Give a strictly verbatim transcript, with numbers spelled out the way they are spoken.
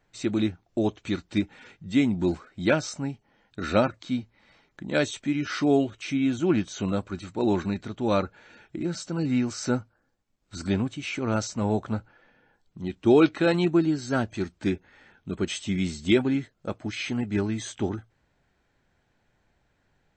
все были отперты. День был ясный, жаркий. Князь перешел через улицу на противоположный тротуар и остановился взглянуть еще раз на окна. Не только они были заперты, но почти везде были опущены белые сторы.